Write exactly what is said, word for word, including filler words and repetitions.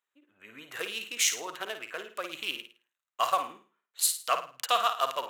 विविधैः शोधनविकल्पैः अहं स्तब्धः अभवम्।